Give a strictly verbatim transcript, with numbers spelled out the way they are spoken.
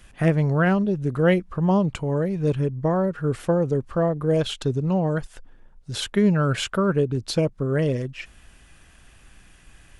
Having rounded the great promontory that had barred her further progress to the north, the schooner skirted its upper edge.